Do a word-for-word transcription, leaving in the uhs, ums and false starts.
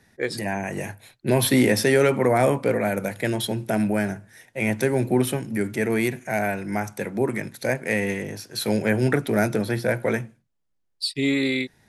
Ese. Ya, ya. No, sí, ese yo lo he probado, pero la verdad es que no son tan buenas. En este concurso yo quiero ir al Master Burger, ¿sabes? Eh, es, son- es un restaurante, no sé si sabes cuál es. Sí,